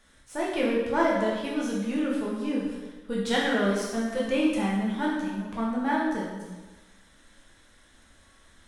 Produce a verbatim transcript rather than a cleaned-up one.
Psyche replied that he was a beautiful youth who generally spent the daytime in hunting upon the mountains.